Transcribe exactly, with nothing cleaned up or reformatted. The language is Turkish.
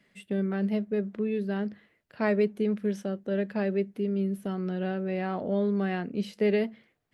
düşünüyorum ben hep ve bu yüzden kaybettiğim fırsatlara, kaybettiğim insanlara veya olmayan işlere